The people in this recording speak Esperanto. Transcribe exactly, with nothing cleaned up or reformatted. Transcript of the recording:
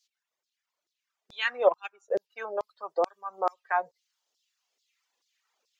Jan Johavis en tiu nokto dormon malkantis.